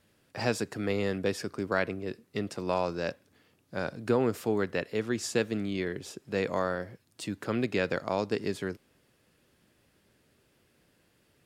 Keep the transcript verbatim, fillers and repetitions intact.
has a command basically writing it into law that uh, going forward that every seven years they are to come together, all the Israelites,